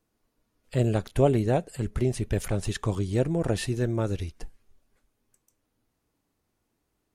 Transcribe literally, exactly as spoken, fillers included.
En la actualidad el príncipe Francisco Guillermo reside en Madrid.